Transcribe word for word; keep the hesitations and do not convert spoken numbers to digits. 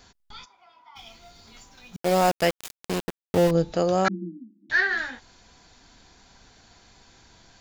Влад, а четыре пол это ладно.